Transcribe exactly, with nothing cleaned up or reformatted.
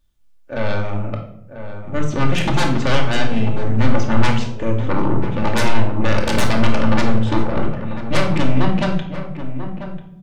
آه بس ما فيش كتير بصراحة يعني إنهم أسمع لهم ستات في ال- في مجال ال- الأغاني الأمراض الموسيقى يعني. ممكن ممكن